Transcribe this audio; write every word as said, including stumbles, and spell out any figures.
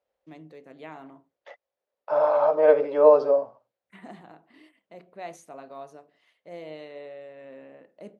Mento italiano. Ah, meraviglioso. È questa la cosa. Ehm, e